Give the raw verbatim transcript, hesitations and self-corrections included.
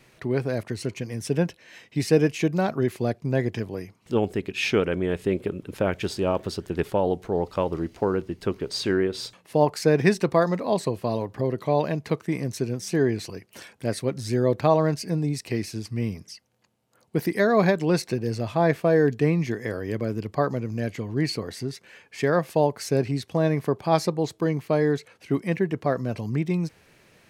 with after such an incident. He said it should not reflect negatively. I don't think it should. I mean, I think, in fact, just the opposite, that they followed protocol, they reported, they took it serious. Falk said his department also followed protocol and took the incident seriously. That's what zero tolerance in these cases means. With the Arrowhead listed as a high fire danger area by the Department of Natural Resources, Sheriff Falk said he's planning for possible spring fires through interdepartmental meetings